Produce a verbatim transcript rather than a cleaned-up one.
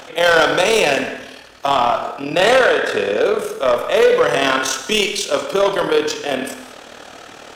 Aramaean uh, narrative of Abraham speaks of pilgrimage and